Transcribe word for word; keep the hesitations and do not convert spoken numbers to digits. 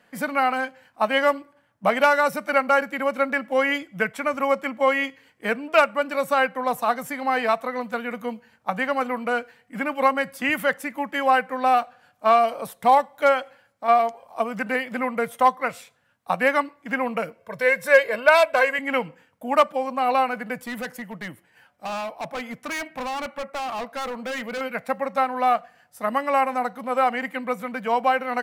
ഈശ്വരനാണ് അദ്ദേഹം ബഹിരാകാശത്ത് രണ്ടായിരത്തി ഇരുപത്തിരണ്ടിൽ പോയി, ദക്ഷിണ ധ്രുവത്തിൽ പോയി, എന്ത് അഡ്വഞ്ചറസ് ആയിട്ടുള്ള സാഹസികമായ യാത്രകളും തിരഞ്ഞെടുക്കും, അദ്ദേഹം അതിലുണ്ട്. ഇതിനു പുറമെ ചീഫ് എക്സിക്യൂട്ടീവായിട്ടുള്ള സ്റ്റോക്ക് ഇതിൻ്റെ ഇതിലുണ്ട്, സ്റ്റോക്ക് റഷ്, അദ്ദേഹം ഇതിലുണ്ട്. പ്രത്യേകിച്ച് എല്ലാ ഡൈവിങ്ങിലും കൂടെ പോകുന്ന ആളാണ് ഇതിൻ്റെ ചീഫ് എക്സിക്യൂട്ടീവ്. അപ്പോൾ ഇത്രയും പ്രധാനപ്പെട്ട ആൾക്കാരുണ്ട്. ഇവരെ രക്ഷപ്പെടുത്താനുള്ള ശ്രമങ്ങളാണ് നടക്കുന്നത്. American president Joe Biden